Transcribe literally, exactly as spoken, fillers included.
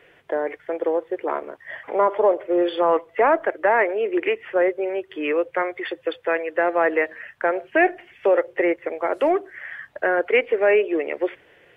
Это Александрова Светлана. На фронт выезжал театр, да, они вели свои дневники. И вот там пишется, что они давали концерт в сорок третьем году, третьего июня.